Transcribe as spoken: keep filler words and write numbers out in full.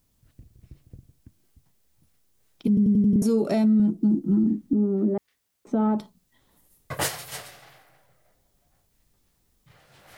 So, ähm, m- m- m- Saat.